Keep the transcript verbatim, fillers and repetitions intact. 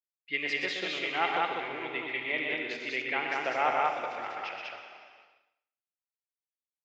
Viene spesso nominato come uno dei pionieri dello stile gangsta rap alla Francia.